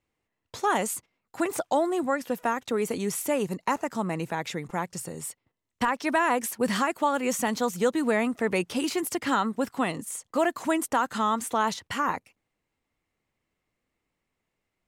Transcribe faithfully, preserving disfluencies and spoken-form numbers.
Plus, Quince only works with factories that use safe and ethical manufacturing practices. Pack your bags with high-quality essentials you'll be wearing for vacations to come with Quince. Go to quince dot com slash pack